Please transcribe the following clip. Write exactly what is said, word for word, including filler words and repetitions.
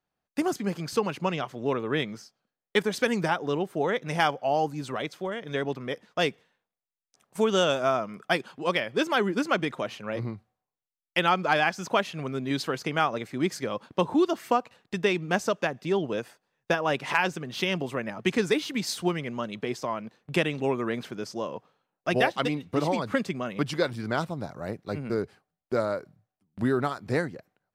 they must be making so much money off of Lord of the Rings. If they're spending that little for it and they have all these rights for it and they're able to make, like, for the, um, like, okay, this is my, this is my big question, right? Mm-hmm. And I'm, I asked this question when the news first came out, like a few weeks ago, but who the fuck did they mess up that deal with that, like, has them in shambles right now? Because they should be swimming in money based on getting Lord of the Rings for this low. Like, well, that's, I mean, they, but they hold should be on. printing money. But you got to do the math on that, right? Like, mm-hmm. the, the, we are not there yet.